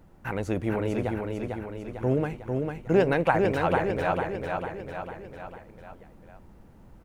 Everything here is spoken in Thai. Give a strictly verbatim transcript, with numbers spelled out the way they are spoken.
อ่านหนังสือพิมพ์วันนี้หรือยังรู้ไหมรู้ไหมเรื่องนั้นกลายเป็นข่าวใหญ่ไปแล้ว